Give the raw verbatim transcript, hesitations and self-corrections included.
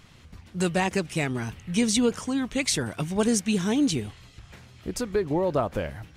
The backup camera gives you a clear picture of what is behind you. It's a big world out there,